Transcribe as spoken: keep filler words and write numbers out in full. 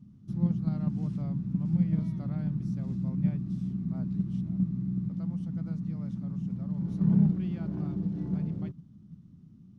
сложная работа, но мы ее стараемся выполнять на отлично. Потому что когда сделаешь хорошую дорогу, самому приятно, а не по